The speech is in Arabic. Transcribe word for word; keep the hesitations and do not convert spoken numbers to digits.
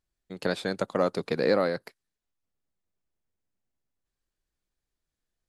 يمكن عشان انت قرأت وكده، ايه رأيك؟